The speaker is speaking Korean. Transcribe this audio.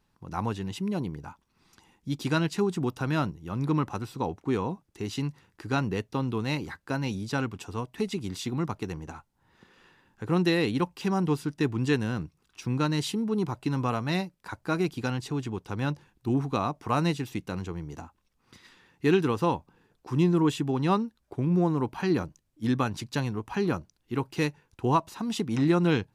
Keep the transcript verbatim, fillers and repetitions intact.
뭐 나머지는 십 년입니다. 이 기간을 채우지 못하면 연금을 받을 수가 없고요. 대신 그간 냈던 돈에 약간의 이자를 붙여서 퇴직 일시금을 받게 됩니다. 그런데 이렇게만 뒀을 때 문제는 중간에 신분이 바뀌는 바람에 각각의 기간을 채우지 못하면 노후가 불안해질 수 있다는 점입니다. 예를 들어서 군인으로 십오 년, 공무원으로 팔 년, 일반 직장인으로 팔 년 이렇게 도합 삼십일 년을